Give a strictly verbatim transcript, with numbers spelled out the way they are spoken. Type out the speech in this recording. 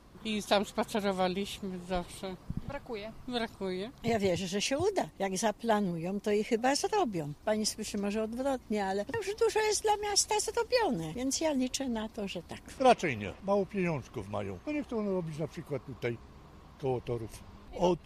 I tam spacerowaliśmy zawsze. Brakuje. Brakuje. Ja wierzę, że się uda. Jak zaplanują, to i chyba zrobią. Pani słyszy może odwrotnie, ale już dużo jest dla miasta zrobione, więc ja liczę na to, że tak. Raczej nie. Mało pieniążków mają. No niech to robić na przykład tutaj koło torów. Od